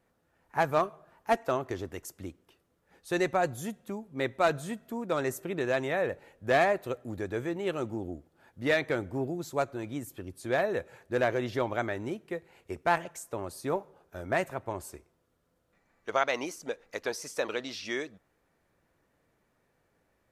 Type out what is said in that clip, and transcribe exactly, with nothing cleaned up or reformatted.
Avant, attends que je t'explique. Ce n'est pas du tout, mais pas du tout dans l'esprit de Daniel d'être ou de devenir un gourou. Bien qu'un gourou soit un guide spirituel de la religion brahmanique et par extension, un maître à penser. Le brahmanisme est un système religieux